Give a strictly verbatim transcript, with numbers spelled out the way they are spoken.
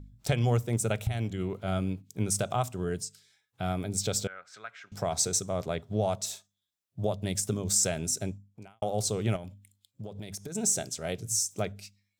ten more things that I can do um, in the step afterwards. Um, and it's just a selection process about like what what makes the most sense. And now also, you know, what makes business sense, right? It's like